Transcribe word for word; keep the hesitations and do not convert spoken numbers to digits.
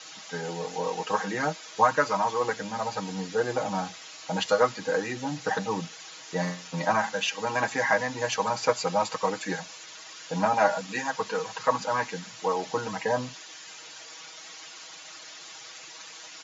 وتروح ليها وهكذا. انا عاوز اقول لك ان انا مثلا بالنسبه لي لا انا انا اشتغلت تقريبا في حدود يعني انا الشغلانه اللي انا فيها حاليا دي هي الشغلانه السادسه اللي انا استقريت فيها، انما انا قبليها كنت رحت خمس اماكن وكل مكان